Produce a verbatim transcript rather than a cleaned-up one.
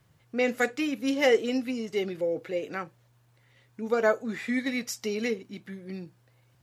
men fordi vi havde indviet dem i vores planer. Nu var der uhyggeligt stille i byen.